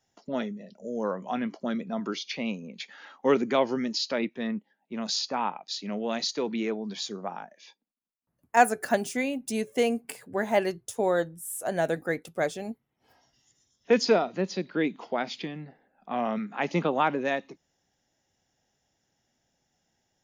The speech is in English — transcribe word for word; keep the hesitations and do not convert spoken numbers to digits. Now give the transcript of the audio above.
employment or unemployment numbers change or the government stipend, you know, stops, you know, will I still be able to survive? As a country, do you think we're headed towards another Great Depression? That's a that's a great question. Um, I think a lot of that